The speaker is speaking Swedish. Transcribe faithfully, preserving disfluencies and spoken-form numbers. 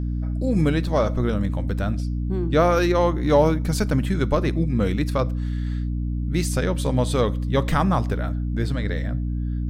omöjligt att vara på grund av min kompetens. Mm. Jag, jag, jag kan sätta mitt huvud på att det är omöjligt för att vissa jobb som har sökt, jag kan allt det där. Det är som är grejen.